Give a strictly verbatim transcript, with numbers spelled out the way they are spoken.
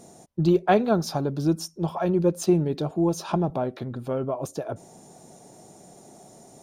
Die Eingangshalle besitzt noch ein über zehn Meter hohes Hammerbalkengewölbe aus der Ep